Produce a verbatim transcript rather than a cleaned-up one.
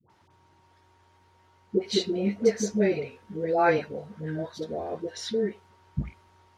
Which should make this writing reliable and most of all blissful.